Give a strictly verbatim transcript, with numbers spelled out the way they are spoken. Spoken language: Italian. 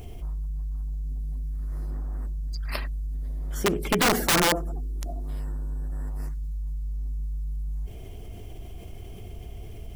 Si, si tuffano.